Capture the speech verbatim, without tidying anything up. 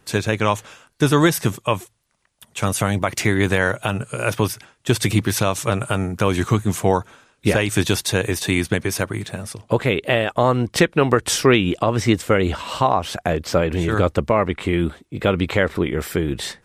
to take it off. There's a risk of, of transferring bacteria there, and I suppose just to keep yourself and, and those you're cooking for yeah. safe is just to, is to use maybe a separate utensil. Okay, uh, on tip number three, obviously it's very hot outside when sure. you've got the barbecue. You've got to be careful with your food.